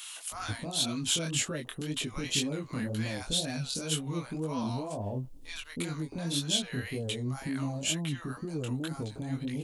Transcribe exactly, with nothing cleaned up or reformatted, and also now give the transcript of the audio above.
find some such recapitulation of my past as this will involve is becoming necessary to my own secure mental continuity.